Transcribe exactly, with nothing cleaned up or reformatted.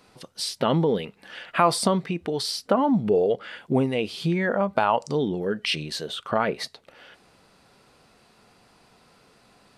stumbling. How some people stumble when they hear about the Lord Jesus Christ.